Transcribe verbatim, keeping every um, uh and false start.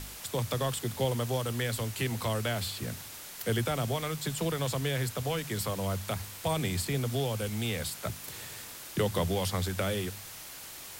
kaksituhattakaksikymmentäkolme vuoden mies on Kim Kardashian. Eli tänä vuonna nyt sitten suurin osa miehistä voikin sanoa, että panisin vuoden miestä. Joka vuosihan sitä ei